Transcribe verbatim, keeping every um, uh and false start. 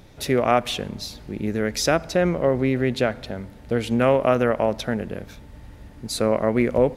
two options. We either accept him or we reject him. There's no other alternative. And so are we open